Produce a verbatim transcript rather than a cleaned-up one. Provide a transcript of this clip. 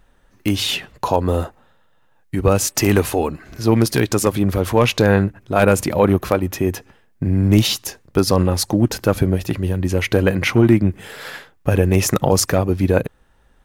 Ich komme übers Telefon. So müsst ihr euch das auf jeden Fall vorstellen. Leider ist die Audioqualität nicht besonders gut. Dafür möchte ich mich an dieser Stelle entschuldigen. Bei der nächsten Ausgabe wieder